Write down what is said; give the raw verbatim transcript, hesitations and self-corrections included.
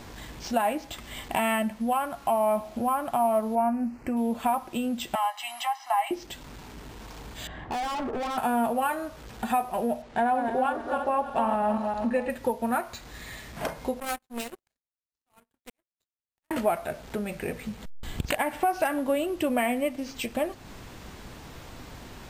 sliced, and one or one or one to half inch uh, ginger sliced, around one uh, one half uh, around one cup of uh, grated coconut, coconut milk, and water to make gravy. So at first I'm going to marinate this chicken.